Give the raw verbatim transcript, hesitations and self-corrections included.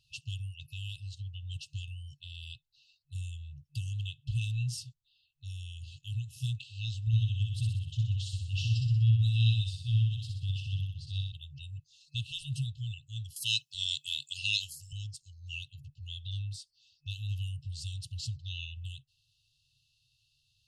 much better at that. He's going to be much better at um, dominant pins. Uh, I don't think he's really going to use him too much frustrating way. He still makes a bunch of mistakes, but I didn't. Like, he's been to the point on the foot uh, uh, he avoids a lot of the problems that Oliveira presents by simply not